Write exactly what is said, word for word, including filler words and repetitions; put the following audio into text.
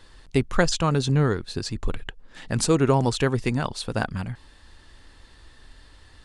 They pressed on his nerves, as he put it, and so did almost everything else, for that matter.